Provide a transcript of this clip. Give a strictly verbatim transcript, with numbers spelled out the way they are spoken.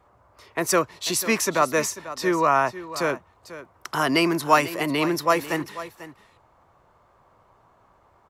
And so she and so speaks about she this speaks about to, uh, to, uh, to, to uh, Naaman's wife, uh, Naaman's and Naaman's wife then